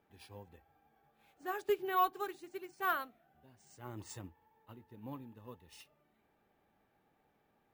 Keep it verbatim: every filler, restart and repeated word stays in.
Ideš ovde. Zašto ih ne otvoriš, jesi li sam? Da, sam sam, ali te molim da odeš.